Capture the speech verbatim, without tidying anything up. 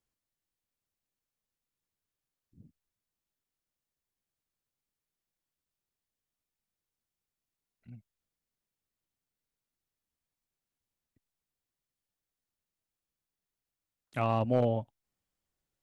うんああ、も